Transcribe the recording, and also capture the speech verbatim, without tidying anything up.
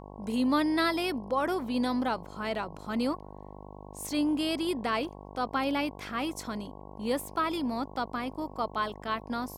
भीमन्नाले बडो विनम्र भएर भन्यो, श्रीङ्गेरी दाइ, तपाईँलाई थाहै छ नि, यसपालि म तपाईँको कपाल काट्न